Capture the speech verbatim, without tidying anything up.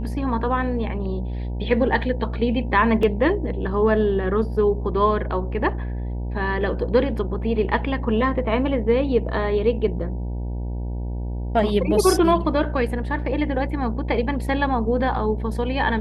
بصي، هما طبعا يعني بيحبوا الاكل التقليدي بتاعنا جدا، اللي هو الرز وخضار او كده. فلو تقدري تظبطي لي الاكله كلها تتعمل ازاي يبقى يا ريت جدا. طيب واختاري لي برضو نوع بصي. خضار كويس. انا مش عارفه ايه اللي دلوقتي موجود، تقريبا بسله موجوده او فاصوليا. انا